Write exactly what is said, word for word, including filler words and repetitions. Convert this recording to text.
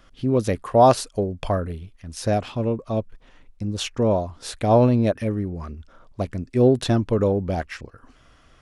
He was a cross old party and sat huddled up in the straw, scowling at everyone like an ill-tempered old bachelor.